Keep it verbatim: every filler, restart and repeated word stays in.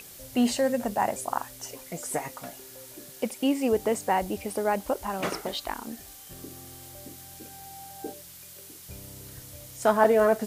Be sure that the bed is locked. Exactly. It's easy with this bed because the red foot pedal is pushed down. So how do you want to